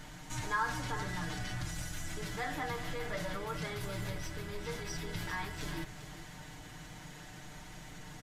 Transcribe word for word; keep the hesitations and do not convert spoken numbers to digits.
Now it's a panoramic. It's well connected by the roads and roadways to visit districts and cities.